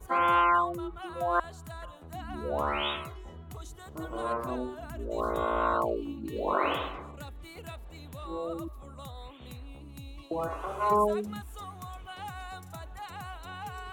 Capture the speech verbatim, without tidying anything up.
رفتی رفتی و فلانی